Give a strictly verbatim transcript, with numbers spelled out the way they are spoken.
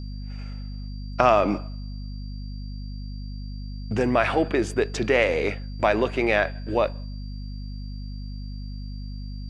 um, then my hope is that today, by looking at what